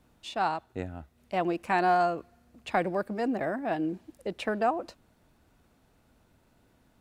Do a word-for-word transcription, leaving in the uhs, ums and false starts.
shop. Yeah. And we kind of tried to work them in there, and it turned out